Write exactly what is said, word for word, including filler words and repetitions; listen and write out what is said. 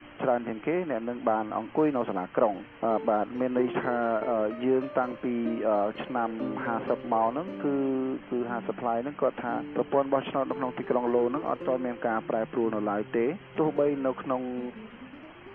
tràn thêm kế nè nâng bàn ông cùi nó sẽ là còng bạn bên đây cha dương tăng pi năm hà sập màu nó cứ cứ hà supply nó có thà tập quân bao nhiêu nó nông thị còng lô nó ở trong miền cà prai pru nó lại tế tôi bay nó nông